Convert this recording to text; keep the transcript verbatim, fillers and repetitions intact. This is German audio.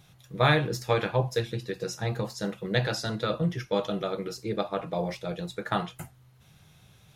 Weil ist heute hauptsächlich durch das Einkaufszentrum Neckar-Center und die Sportanlagen des Eberhard-Bauer-Stadions bekannt.